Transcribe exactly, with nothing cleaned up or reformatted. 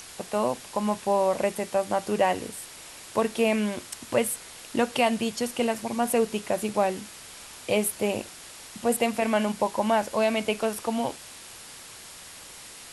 todo como por recetas naturales, porque pues lo que han dicho es que las farmacéuticas igual, este, pues te enferman un poco más. Obviamente hay cosas como